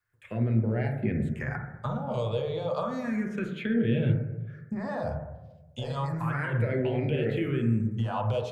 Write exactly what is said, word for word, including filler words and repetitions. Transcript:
Tommen Baratheon's cat. Oh, there you go. Oh, yeah, I guess that's true, yeah. Yeah. You know, in fact, I, I, I wonder. I'll bet you in, yeah, I'll bet you.